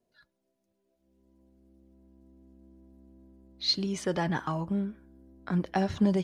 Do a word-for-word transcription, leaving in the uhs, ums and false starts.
Schließe deine Augen und öffne dich